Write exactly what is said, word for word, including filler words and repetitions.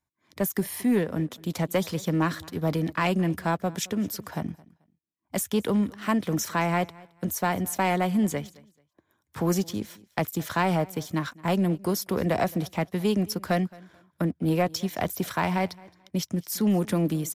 Das Gefühl und die tatsächliche Macht, über den eigenen Körper bestimmen zu können. Es geht um Handlungsfreiheit, und zwar in zweierlei Hinsicht. Positiv als die Freiheit, sich nach eigenem Gusto in der Öffentlichkeit bewegen zu können, und negativ als die Freiheit, nicht mit Zumutungen wie